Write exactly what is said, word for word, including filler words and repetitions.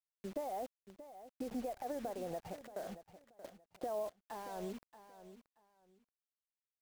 this, you can get everybody in the picture. So um,